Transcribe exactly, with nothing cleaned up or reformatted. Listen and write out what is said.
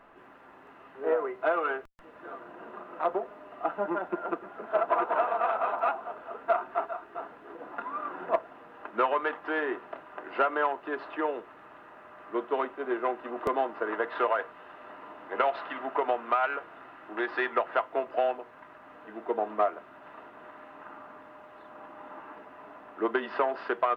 Eh oui. Ah ouais. Ah bon? Ne remettez jamais en question l'autorité des gens qui vous commandent, ça les vexerait. Mais lorsqu'ils vous commandent mal, vous devez essayer de leur faire comprendre qu'ils vous commandent mal. L'obéissance, c'est pas un